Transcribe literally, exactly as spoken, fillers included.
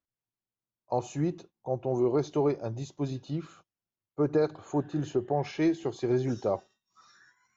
Ensuite, quand on veut restaurer un dispositif, peut-être faut-il se pencher sur ses résultats.